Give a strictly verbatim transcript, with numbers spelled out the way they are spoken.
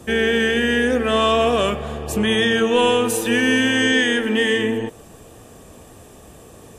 Смилостивни.